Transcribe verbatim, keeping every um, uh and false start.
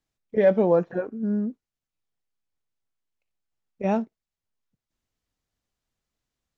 Die Apple Watch, ja. Mhm. Ja.